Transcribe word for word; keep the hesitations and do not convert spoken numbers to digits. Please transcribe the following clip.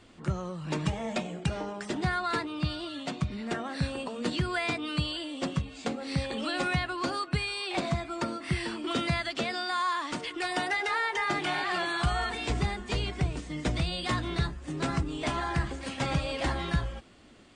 Go where you go. Cause now I need, now I need only you and me. You and me. And wherever we'll be, ever we'll, be. We'll never get lost. Na na na na na na. All these empty places, they got nothing on you. They got nothing.